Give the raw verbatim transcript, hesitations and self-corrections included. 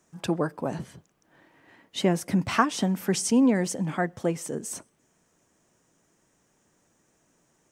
to work with. She has compassion for seniors in hard places.